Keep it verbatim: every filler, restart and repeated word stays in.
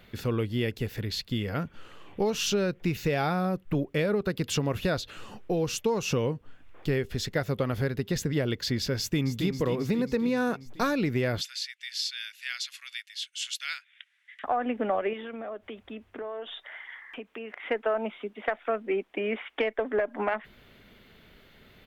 μυθολογία και θρησκεία ως τη θεά του έρωτα και της ομορφιάς. Ωστόσο, και φυσικά θα το αναφέρετε και στη διάλεξή σας, στην, στην Κύπρο στην, δίνεται στην, μια στην, άλλη διάσταση της θεάς Αφροδίτης, σωστά? Όλοι γνωρίζουμε ότι η Κύπρος υπήρξε το νησί της Αφροδίτης και το βλέπουμε αυτό